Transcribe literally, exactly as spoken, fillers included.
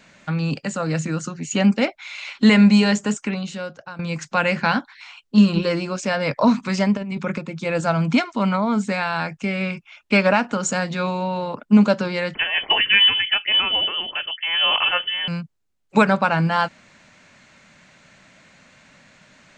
A mí eso había sido suficiente. Le envío este screenshot a mi expareja y le digo, o sea, de, oh, pues ya entendí por qué te quieres dar un tiempo, ¿no? O sea, qué, qué grato, o sea, yo nunca te hubiera hecho bueno para nada.